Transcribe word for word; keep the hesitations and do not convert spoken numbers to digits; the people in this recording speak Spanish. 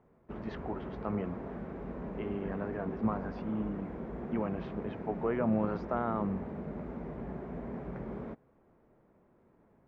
los discursos también eh, a las grandes masas y, y bueno, es, es un poco, digamos, hasta